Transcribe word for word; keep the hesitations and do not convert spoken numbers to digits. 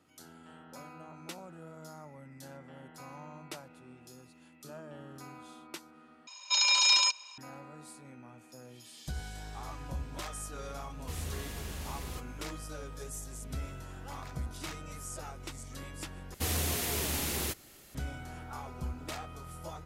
When I'm older, I would never come back to this place. Never see my face. I'm a monster, I'm a freak, I'm a loser, this is me. I'm a king inside these dreams. I will never fuck